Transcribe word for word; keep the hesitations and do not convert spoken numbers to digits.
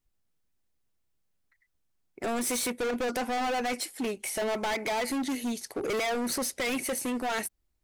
Eu assisti pela plataforma da Netflix, é uma bagagem de risco. Ele é um suspense assim com